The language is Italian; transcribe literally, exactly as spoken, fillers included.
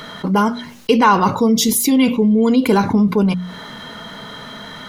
e dava concessioni ai comuni che la componevano.